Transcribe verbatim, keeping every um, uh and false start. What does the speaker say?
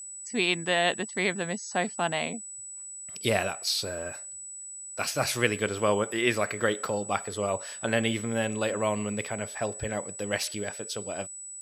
between the, the three of them is so funny. Yeah, that's uh, that's that's really good as well. It is like a great callback as well. And then even then later on when they're kind of helping out with the rescue efforts or whatever,